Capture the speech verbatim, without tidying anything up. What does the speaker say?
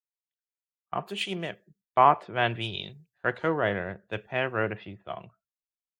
After she met Bart Van Veen, her co-writer, the pair wrote a few songs.